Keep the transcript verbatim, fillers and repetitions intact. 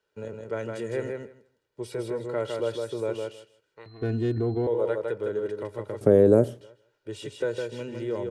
Yani bence hem bu sezon karşılaştılar. Bence logo olarak da böyle bir kafa kafayalar. Beşiktaş mı Lyon